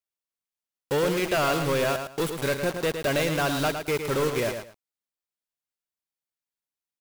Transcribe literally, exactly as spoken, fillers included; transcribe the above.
ਉਹ ਨਿਢਾਲ ਹੋਇਆ ਉਸ ਦਰਖ਼ਤ ਦੇ ਤਣੇ ਨਾਲ ਲੱਗ ਕੇ ਖੜੋ ਗਿਆ।